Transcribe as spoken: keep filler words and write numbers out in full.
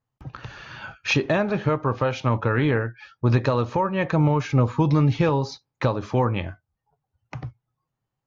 She ended her professional career with the California Commotion of Woodland Hills, California.